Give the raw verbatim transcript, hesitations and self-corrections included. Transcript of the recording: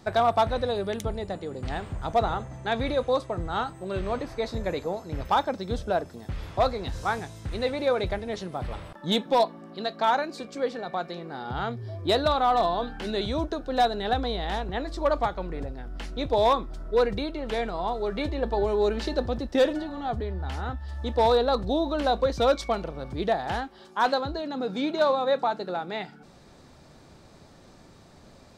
மறக்காம பக்கத்துல பெல் பட்டனை தட்டி விடுங்க. அப்பதான் நான் வீடியோ போஸ்ட் பண்ணா உங்களுக்கு நோட்டிபிகேஷன் கிடைக்கும். நீங்க பார்க்கிறதுக்கு யூஸ்ஃபுல்லா இருக்குங்க. ஓகேங்க, வாங்க இந்த வீடியோவோட கண்டினியூஷன் பார்க்கலாம். இப்போ இந்த கரண்ட் சிச்சுவேஷன்ல பாத்தீங்கன்னா எல்லாராலும் இந்த யூடியூப் இல்லாத நிலைமையை நினைச்சு கூட பார்க்க முடியலங்க. இப்போ ஒரு டீட்டெயில் வேணும், ஒரு டீட்டெயில் இப்போ ஒரு விஷயத்தை பத்தி தெரிஞ்சுக்கணும் அப்படின்னா இப்போ எல்லாம் கூகுளில் போய் சர்ச் பண்றதை விட அதை வந்து நம்ம வீடியோவாவே பார்த்துக்கலாமே.